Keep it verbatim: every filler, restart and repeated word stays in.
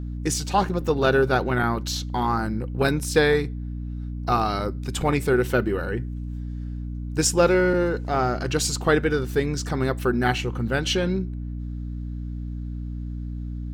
is to talk about the letter that went out on Wednesday, uh, the twenty-third of February. This letter uh, addresses quite a bit of the things coming up for National Convention.